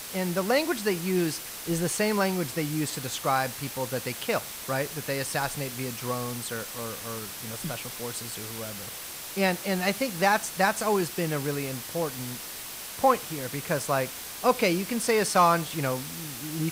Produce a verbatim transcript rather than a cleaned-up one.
And the language they use is the same language they use to describe people that they kill, right? That they assassinate via drones or, or, or you know, special forces or whoever. And and I think that's that's always been a really important point here, because, like, okay, you can say Assange, you know,